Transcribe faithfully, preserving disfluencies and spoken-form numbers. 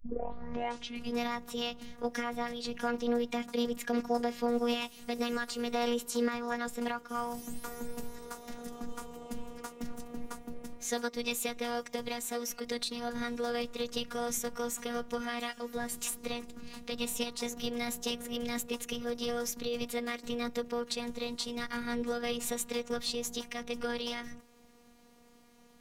Reakčné generácie ukázali, že kontinuita v Prievickom klube funguje, veď najmladší medailisti majú len osem rokov. V sobotu desiateho októbra sa uskutočnilo v handlovej tretie kolo Sokolského pohára oblasť Stred. päťdesiatšesť gymnastiek z gymnastických oddielov z Prievidze, Martina, Topolčian, Trenčína a handlovej sa stretlo v šiestich kategóriách.